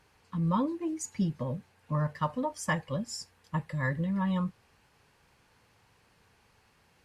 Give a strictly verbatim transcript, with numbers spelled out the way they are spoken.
Among these people were a couple of cyclists, a gardener I am